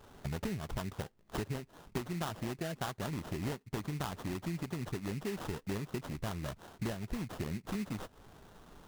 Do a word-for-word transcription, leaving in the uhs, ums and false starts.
的重要窗口。昨天，北京大学家辖管理学院、北京大学经济政策研究所联合举办了两会前经济